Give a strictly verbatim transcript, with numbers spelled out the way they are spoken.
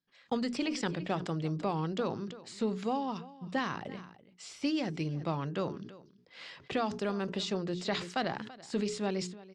Om du till exempel pratar om din barndom, så var där. Se din barndom. Pratar om en person du träffade, så visualisera